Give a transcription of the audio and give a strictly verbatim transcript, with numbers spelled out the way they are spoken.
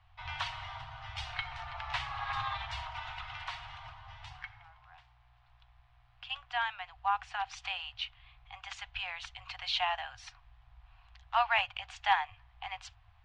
King Diamond walks off stage and disappears into the shadows. All right, it's done, and it's